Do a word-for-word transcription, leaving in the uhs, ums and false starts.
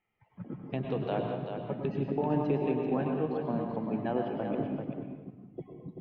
En total, participó en siete encuentros con el combinado español.